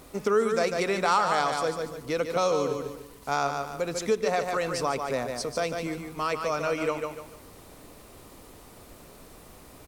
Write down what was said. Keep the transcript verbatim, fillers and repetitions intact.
through, they get into our house, they get a code. Uh, but it's good to have friends like that. So thank you, Michael. I know you don't